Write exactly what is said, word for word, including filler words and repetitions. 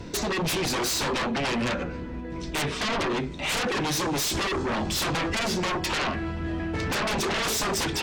in Jesus so they'll be in heaven. And finally, heaven is in the spirit realm, so there is no time. That means all sense of